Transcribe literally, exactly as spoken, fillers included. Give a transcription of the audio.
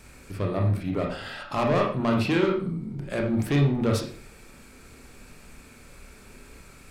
von Lampenfieber. Aber manche empfinden das